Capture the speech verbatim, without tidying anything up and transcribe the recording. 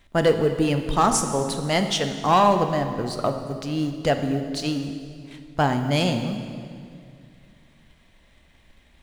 but it would be impossible to mention all the members of the D W T by name.